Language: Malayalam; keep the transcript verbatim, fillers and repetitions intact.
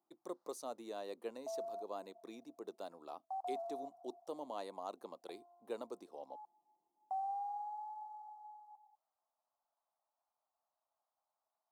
ക്ഷിപ്രപ്രസാദിയായ ഗണേശ ഭഗവാനെ പ്രീതിപ്പെടുത്താനുള്ള ഏറ്റവും ഉത്തമമായ മാർഗമത്രേ ഗണപതി ഹോമം.